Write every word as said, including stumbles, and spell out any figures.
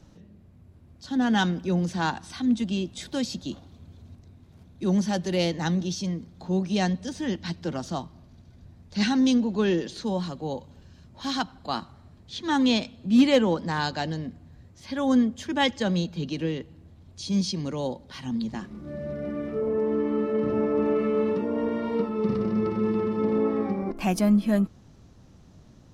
천안함 용사 삼주기 추도식이 용사들의 남기신 고귀한 뜻을 받들어서 대한민국을 수호하고 화합과 희망의 미래로 나아가는 새로운 출발점이 되기를 진심으로 바랍니다. 대전현